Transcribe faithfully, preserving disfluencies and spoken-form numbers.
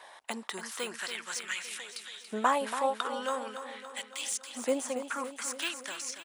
And to think that it was my fault, my fault alone, that this convincing proof escaped us.